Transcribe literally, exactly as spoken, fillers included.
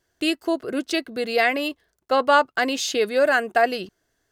ती खूब रुचीक बिरयाणी, कबाब आनी शेवयो रांदताली.